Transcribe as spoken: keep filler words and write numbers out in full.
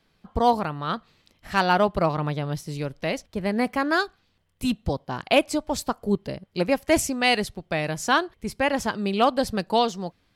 πρόγραμμα, χαλαρό πρόγραμμα για μέσα στις γιορτές και δεν έκανα τίποτα. Έτσι όπως τα ακούτε. Δηλαδή αυτές οι μέρες που πέρασαν, τις πέρασα μιλώντας με κόσμο